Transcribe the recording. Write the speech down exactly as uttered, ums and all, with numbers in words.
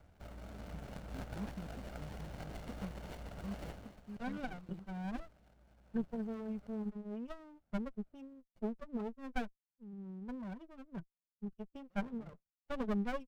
Được rồi thì có một cái phim Phú Quốc mới ra rạp năm ngoái hay không nhỉ? Một cái phim khá là nổi. Sau đó gần đây